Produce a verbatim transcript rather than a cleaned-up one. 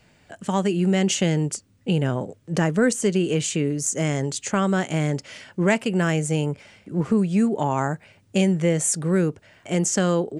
Val, that you mentioned, you know, diversity issues and trauma and recognizing who you are in this group. And so